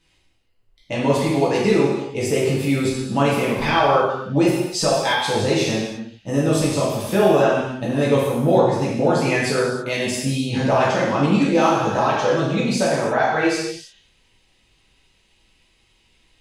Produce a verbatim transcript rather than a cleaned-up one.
And most people, what they do is they confuse money, fame, and power with self-actualization, and then those things don't fulfill them, and then they go for more because they think more is the answer, and it's the hedonic treadmill. I mean, you could be on a hedonic treadmill, you could be stuck in a rat race